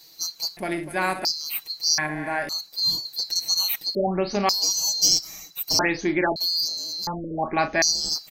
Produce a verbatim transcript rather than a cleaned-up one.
attualizzata quando sono sui gradi della platea